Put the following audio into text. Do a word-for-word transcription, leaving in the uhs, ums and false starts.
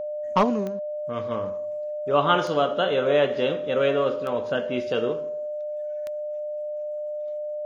అవును. యోహాను సువార్త ఇరవై అధ్యాయం ఇరవై ఐదో వచనం ఒకసారి తీసి చదువు.